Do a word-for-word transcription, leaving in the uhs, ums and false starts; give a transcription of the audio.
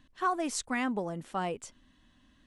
how they scramble and fight.